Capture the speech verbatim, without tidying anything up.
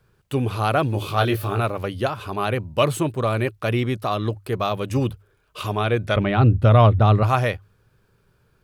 تمہارا مخالفانہ رویہ ہمارے برسوں پرانے قریبی تعلق کے باوجود ہمارے درمیان دراڑ ڈال رہا ہے۔